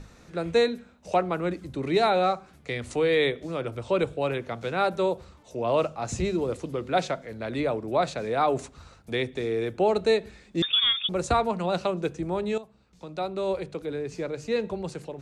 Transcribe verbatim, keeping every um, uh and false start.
plantel, Juan Manuel Iturriaga, que fue uno de los mejores jugadores del campeonato, jugador asiduo de fútbol playa en la Liga Uruguaya de A U F de este deporte. Y conversamos, nos va a dejar un testimonio contando esto que les decía recién, cómo se formó